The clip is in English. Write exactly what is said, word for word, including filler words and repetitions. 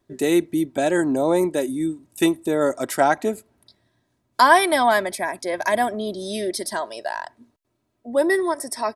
day be better knowing that you think they're attractive? I know I'm attractive. I don't need you to tell me that. Women want to talk